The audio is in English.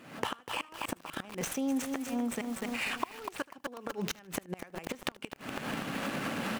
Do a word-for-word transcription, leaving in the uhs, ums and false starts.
podcasts, some behind the scenes things, and always a couple of little gems in there that I just don't get